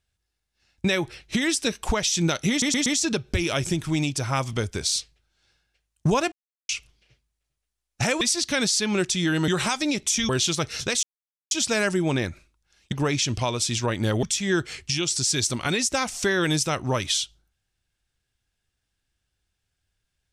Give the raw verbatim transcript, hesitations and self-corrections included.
Now, here's the question that, here's, here's, here's the debate I think we need to have about this. What about, how, this is kind of similar to your, you're having it too, where it's just like, let's just let everyone in. Immigration policies right now, what's your justice system? And is that fair and is that right?